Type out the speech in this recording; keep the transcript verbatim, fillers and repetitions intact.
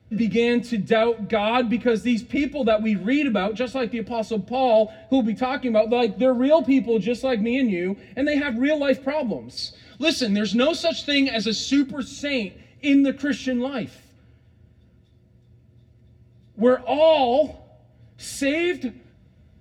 began to doubt God because these people that we read about, just like the Apostle Paul, who we'll be talking about, like they're real people just like me and you, and they have real life problems. Listen, there's no such thing as a super saint in the Christian life. We're all saved